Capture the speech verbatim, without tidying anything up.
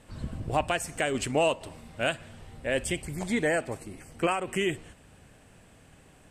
O rapaz que caiu de moto, né, é, tinha que vir direto aqui. Claro que